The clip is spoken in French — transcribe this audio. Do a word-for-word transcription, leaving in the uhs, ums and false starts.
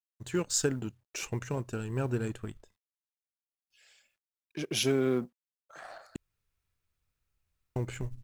celle de champion intérimaire des lightweight. Je... je... Champion.